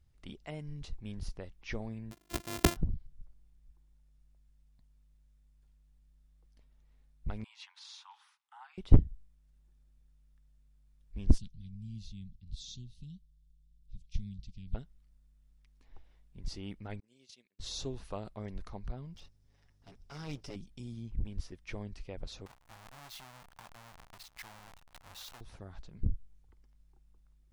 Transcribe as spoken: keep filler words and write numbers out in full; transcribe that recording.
The end means they're joined together. Magnesium sulfide means that magnesium and sulfur have joined together. You can see magnesium and sulfur are in the compound, and I D E means they've joined together. So magnesium atom is joined to a sulfur atom.